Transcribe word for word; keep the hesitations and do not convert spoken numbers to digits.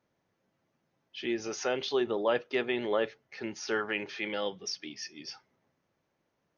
She is essentially the life-giving, life-conserving female of the species.